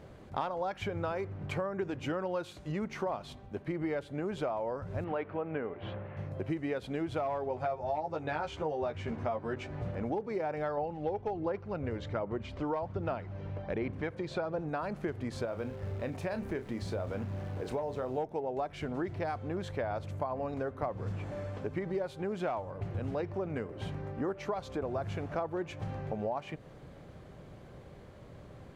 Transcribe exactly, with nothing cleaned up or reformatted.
On election night, turn to the journalists you trust, the P B S NewsHour and Lakeland News. The P B S NewsHour will have all the national election coverage, and we'll be adding our own local Lakeland news coverage throughout the night at eight fifty-seven, nine fifty-seven, and ten fifty-seven, as well as our local election recap newscast following their coverage. The P B S NewsHour and Lakeland News, your trusted election coverage from Washington.